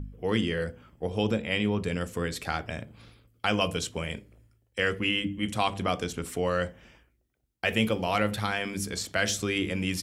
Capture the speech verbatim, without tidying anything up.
or year or hold an annual dinner for his cabinet. I love this point. Eric, we, we've talked about this before. I think a lot of times, especially in these